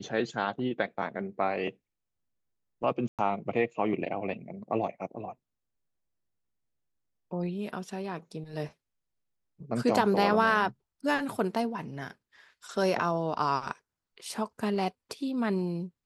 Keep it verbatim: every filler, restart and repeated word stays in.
ใช้ชาที่แตกต่างกันไปว่าเป็นชาประเทศเขาอยู่แล้วอะไรอย่างนั้นอร่อยครับอร่อยโอ้ยเอาซะอยากกินเลย ต้องคือจองจำได้ว่าเพื่อนคนไต้หวันน่ะ เคยเอาอ่าช็อกโกแลตที่มัน